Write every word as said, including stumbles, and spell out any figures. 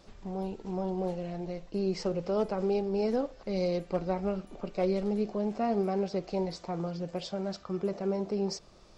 muy, muy, muy grande. Y sobre todo también miedo eh, por darnos, porque ayer me di cuenta en manos de quién estamos, de personas completamente insensibles